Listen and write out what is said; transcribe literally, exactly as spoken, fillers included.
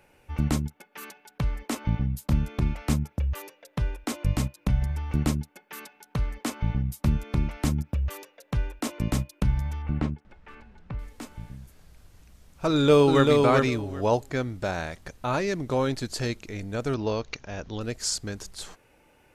Hello, Hello everybody, everybody, welcome back. I am going to take another look at Linux Mint